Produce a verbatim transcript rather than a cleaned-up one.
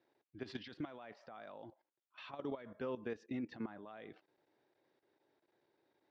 This is just my lifestyle. How do I build this into my life?